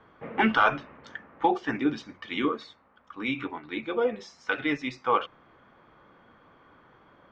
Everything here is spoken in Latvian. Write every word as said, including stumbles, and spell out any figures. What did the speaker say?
Un tad pulksten divdesmit trijos līgava un līgavainis sagriezīs torti.